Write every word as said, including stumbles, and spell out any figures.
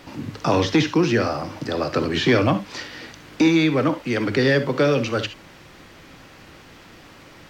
als discos i a, i a la televisió, no? I, bueno, i en aquella època doncs vaig